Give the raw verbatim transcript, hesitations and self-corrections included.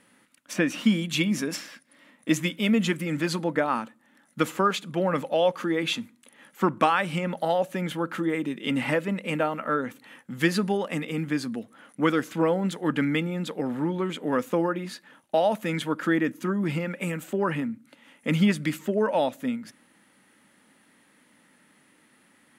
It says, he, Jesus, is the image of the invisible God, the firstborn of all creation. For by him all things were created in heaven and on earth, visible and invisible, whether thrones or dominions or rulers or authorities. All things were created through him and for him. And he is before all things.